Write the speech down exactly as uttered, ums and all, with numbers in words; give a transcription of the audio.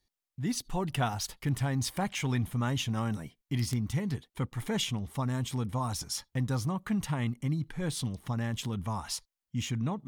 This podcast contains factual information only. It is intended for professional financial advisors and does not contain any personal financial advice. You should not